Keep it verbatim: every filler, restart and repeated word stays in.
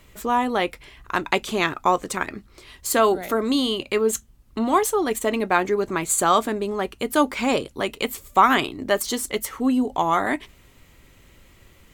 fly, like um, I can't all the time. So right. for me, it was more so like setting a boundary with myself and being like, it's okay. Like, it's fine. That's just, it's who you are.